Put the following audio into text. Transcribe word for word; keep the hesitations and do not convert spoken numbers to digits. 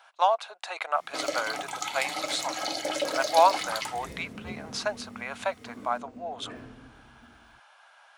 Lot had taken up his abode in the plains of Sodom, and was therefore deeply and sensibly affected by the war zone.